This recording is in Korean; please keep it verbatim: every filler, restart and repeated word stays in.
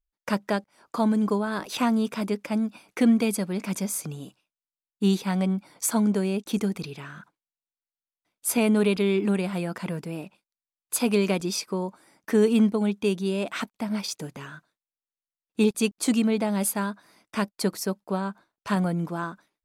각각 검은고와 향이 가득한 금대접을 가졌으니 이 향은 성도의 기도들이라. 새 노래를 노래하여 가로되 책을 가지시고 그 인봉을 떼기에 합당하시도다. 일찍 죽임을 당하사 각 족속과 방언과